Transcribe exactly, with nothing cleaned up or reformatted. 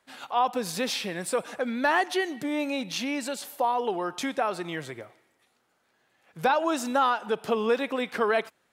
opposition. And so imagine being a Jesus follower two thousand years ago. That was not the politically correct